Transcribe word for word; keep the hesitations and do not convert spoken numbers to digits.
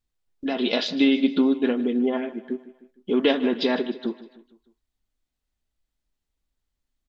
dari S D gitu drum bandnya gitu. Ya udah belajar gitu.